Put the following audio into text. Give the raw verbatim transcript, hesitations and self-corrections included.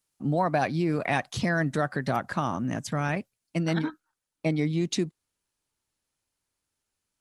more about you at Karen Drucker dot com. That's right. And then, uh-huh. and your YouTube